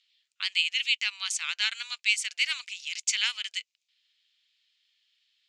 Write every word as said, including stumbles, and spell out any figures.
அந்த எதிர் வீட்டு அம்மா சாதாரணமா பேசுறதே நமக்கு எரிச்சலா வருது.